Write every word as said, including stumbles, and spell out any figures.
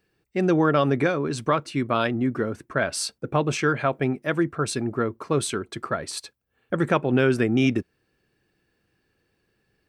In the Word on the Go is brought to you by New Growth Press, the publisher helping every person grow closer to Christ. Every couple knows they need to